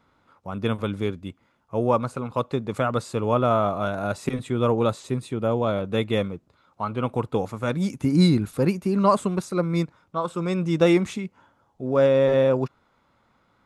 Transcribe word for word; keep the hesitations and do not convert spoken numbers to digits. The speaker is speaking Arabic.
وعندنا فالفيردي. هو مثلا خط الدفاع بس الولا آه، اسينسيو ده، بقول اسينسيو ده هو ده جامد. وعندنا كورتوا، ففريق تقيل، فريق تقيل. ناقصه مثلا مين؟ ناقصه مندي ده يمشي و...